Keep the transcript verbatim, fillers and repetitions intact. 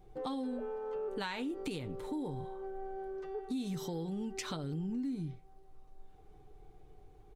欧来点破，一红成绿。